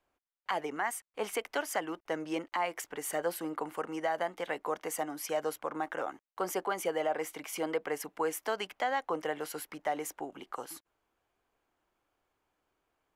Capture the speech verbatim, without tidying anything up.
Además, el sector salud también ha expresado su inconformidad ante recortes anunciados por Macron, consecuencia de la restricción de presupuesto dictada contra los hospitales públicos.